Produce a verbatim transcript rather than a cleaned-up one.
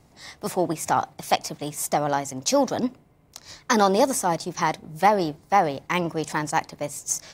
before we start effectively sterilising children. And on the other side, you've had very, very angry trans activists